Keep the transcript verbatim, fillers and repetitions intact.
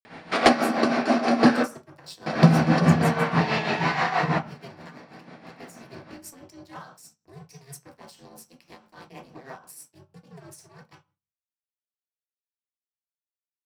Jobs. LinkedIn has professionals you can't find anywhere else, including those who are